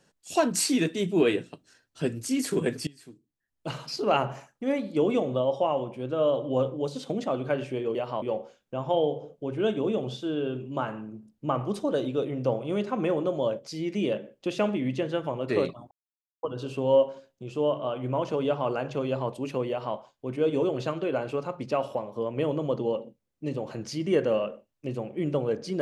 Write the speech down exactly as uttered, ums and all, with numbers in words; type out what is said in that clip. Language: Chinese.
换气的地步而已，很很基础，很基础。啊，是吧？因为游泳的话，我觉得我我是从小就开始学游也好泳，然后我觉得游泳是蛮蛮不错的一个运动，因为它没有那么激烈，就相比于健身房的课程，对，或者是说你说呃羽毛球也好，篮球也好，足球也好，我觉得游泳相对来说它比较缓和，没有那么多那种很激烈的那种运动的机能。